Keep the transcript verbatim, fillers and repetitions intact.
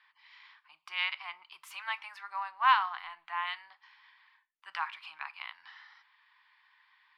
I did, and it seemed like things were going well, and then the doctor came back in.